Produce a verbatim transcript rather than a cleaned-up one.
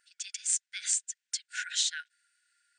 He did his best to crush her.